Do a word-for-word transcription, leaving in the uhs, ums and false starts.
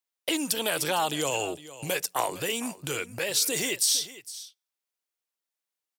Internetradio met alleen de beste hits.